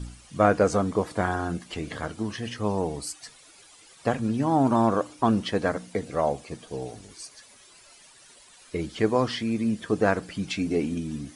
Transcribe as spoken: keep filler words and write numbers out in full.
بعد از آن گفتند کای خرگوش چست، در میان آر آنچه در ادراک توست. ای که با شیری تو در پیچیده ای،